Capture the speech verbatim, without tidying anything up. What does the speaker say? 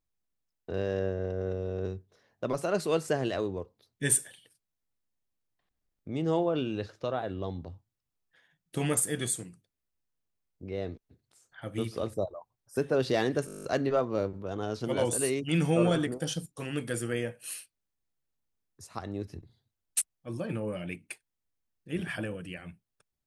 أه... طب اسالك سؤال سهل قوي برضه. اسأل. مين هو اللي اخترع اللمبه؟ توماس اديسون. جامد. شوف سؤال حبيبي. سهل اهو، بس انت مش يعني انت تسالني بقى ب... ب... انا عشان الاسئله خلاص، ايه مين هو اللي قررت. اكتشف قانون الجاذبية؟ اسحاق نيوتن. الله ينور عليك. ايه الحلاوة دي يا عم.